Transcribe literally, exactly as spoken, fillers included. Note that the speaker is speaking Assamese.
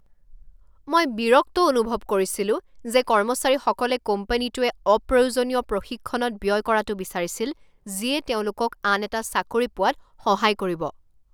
মই বিৰক্ত অনুভৱ কৰিছিলো যে কৰ্মচাৰীসকলে কোম্পানীটোৱে অপ্ৰয়োজনীয় প্ৰশিক্ষণত ব্যয় কৰাটো বিচাৰিছিল যিয়ে তেওঁলোকক আন এটা চাকৰি পোৱাত সহায় কৰিব।